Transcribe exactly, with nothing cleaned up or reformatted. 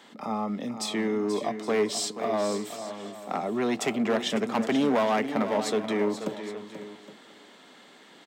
um, into a place of uh, really taking direction of the company, while I kind of also do